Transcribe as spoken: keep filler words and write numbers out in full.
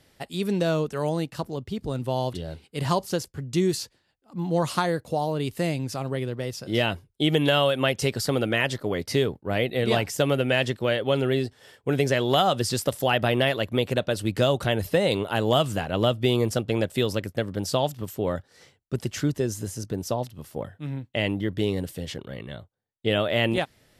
even though there are only a couple of people involved, yeah. it helps us produce more higher quality things on a regular basis. Yeah, even though it might take some of the magic away too, right? And yeah. like some of the magic away. One of the reasons, one of the things I love is just the fly by night, like make it up as we go kind of thing. I love that. I love being in something that feels like it's never been solved before. But the truth is, this has been solved before, mm-hmm. and you're being inefficient right now. You know, and yeah.